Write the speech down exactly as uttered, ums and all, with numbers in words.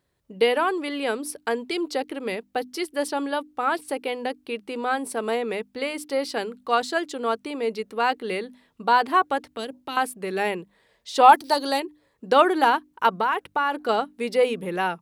Deron Williams अन्तिम चक्रमे पच्चीस दशमलव पाँच सेकंडक कीर्तिमान समयमे प्लेस्टेशन कौशल चुनौतीमे जीतबाक लेल बाधा पथ पर पास देलनि, शॉट दागलनि, दौड़लाह आ बाट पार कऽ विजयी भेलाह।